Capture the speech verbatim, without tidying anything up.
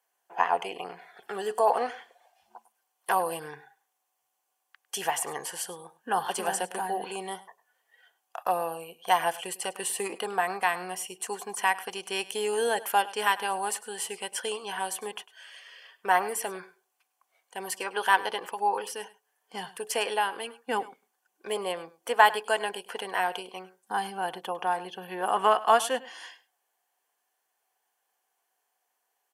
på afdelingen ude i gården. Og øhm, de var simpelthen så søde. Nå, og de var så beroligende. Og jeg har haft lyst til at besøge dem mange gange og sige tusind tak, fordi det er givet, at folk de har det overskud i psykiatrien. Jeg har også mødt mange, som der måske er blevet ramt af den forrådelse, ja. Du taler om, ikke? Jo. Men øhm, det var det godt nok ikke på den afdeling. Nej, var det dog dejligt at høre. Og hvor også